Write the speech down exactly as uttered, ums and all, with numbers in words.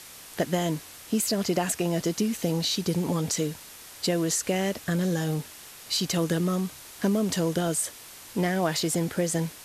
But then he started asking her to do things she didn't want to. Jo was scared and alone. She told her mum. Her mum told us. Now Ash is in prison.